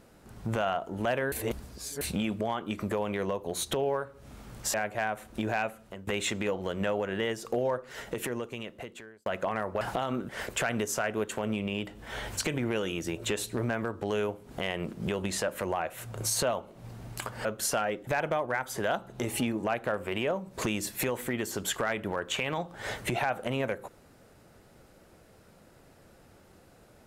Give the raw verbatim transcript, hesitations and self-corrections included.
the letter you want, you can go in your local store, SAG have, you have, and they should be able to know what it is. Or if you're looking at pictures like on our web, um, trying to decide which one you need, it's gonna be really easy. Just remember blue and you'll be set for life. So, website. That about wraps it up. If you like our video, please feel free to subscribe to our channel. If you have any other questions,